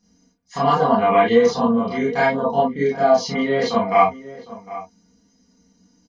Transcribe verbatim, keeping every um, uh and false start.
様々なバリエーションの流体のコンピュータシミュレーションが